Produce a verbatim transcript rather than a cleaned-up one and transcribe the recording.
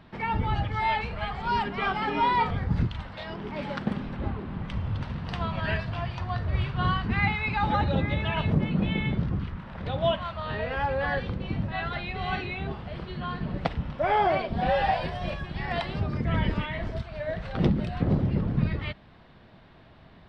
Got one, Bray. Got one, got one. Come on, Mike. Show you one through you, Bob. Hey, we got one through you. What are you thinking? Got one. Come on, yeah, yeah. All you, all you. Edges on. Hey! Hey!